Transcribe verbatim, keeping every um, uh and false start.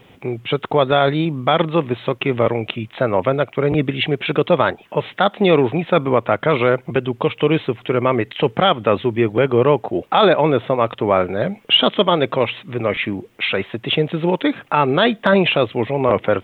przedkładali bardzo wysokie warunki cenowe, na które nie byliśmy przygotowani. Ostatnia różnica była taka, że według kosztorysów, które mamy co prawda z ubiegłego roku, ale one są aktualne, szacowany koszt wynosił sześćset tysięcy złotych, a najtańsza złożona oferta